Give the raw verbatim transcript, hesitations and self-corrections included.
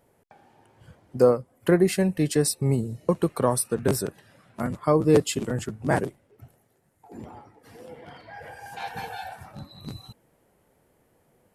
The tradition teaches me how to cross the desert and how their children should marry.